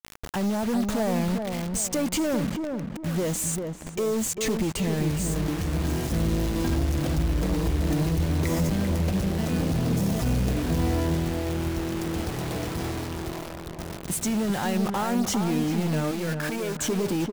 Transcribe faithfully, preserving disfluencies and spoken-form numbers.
Another player. Stay tuned. This is Tributaries. Stephen, I'm on to you, you know, your creativity.